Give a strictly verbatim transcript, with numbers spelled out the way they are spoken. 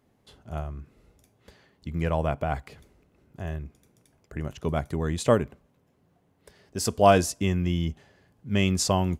um, you can get all that back and pretty much go back to where you started. This applies in the main song